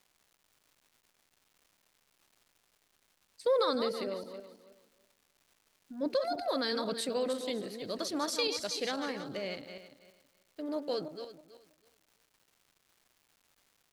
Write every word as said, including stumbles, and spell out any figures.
そうなんですよ。もともとはね、なんか違うらしいんですけど、私マシンしか知らないので、でもなんか、